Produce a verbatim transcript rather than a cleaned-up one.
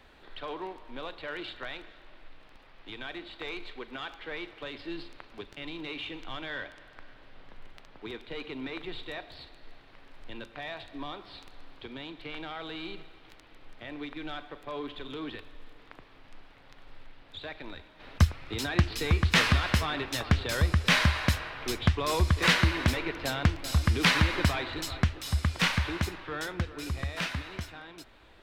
total military strength, the United States would not trade places with any nation on earth. We have taken major steps in the past months to maintain our lead, and we do not propose to lose it. Secondly, the United States does not find it necessary to explode fifty megaton nuclear devices to confirm that we have many times